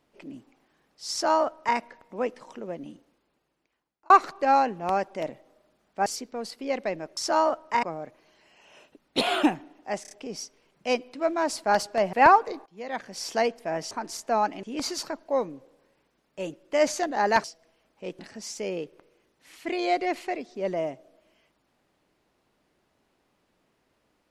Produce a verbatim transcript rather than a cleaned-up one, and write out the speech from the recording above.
nie, sal ek nooit glo nie. Agt dae later was disippels weer by mekaar, sal ek haar, ekskuus, en Thomas was by, wel die deure gesluit was, gaan staan, en Jesus gekom, en tussen hulle het gesê, vrede vir julle.